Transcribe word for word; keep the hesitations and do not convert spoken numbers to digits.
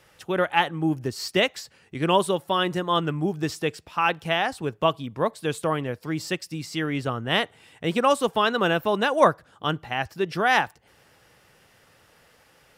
Twitter at Move the Sticks. You can also find him on the Move the Sticks podcast with Bucky Brooks. They're starting their three sixty series on that. And you can also find them on N F L Network on Path to the Draft.